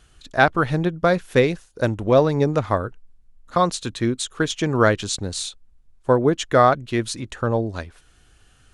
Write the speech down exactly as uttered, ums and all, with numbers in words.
apprehended by faith and dwelling in the heart, constitutes Christian righteousness, for which God gives eternal life.